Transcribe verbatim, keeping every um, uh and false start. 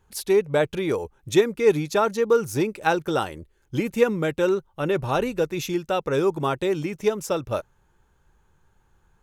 State બૅટરીઓ જેમ કે rechargeable zinc alkaline, lithium metal અને ભારે ગતિશીલતા પ્રયોગ માટે લિથિયમ સલ્ફર.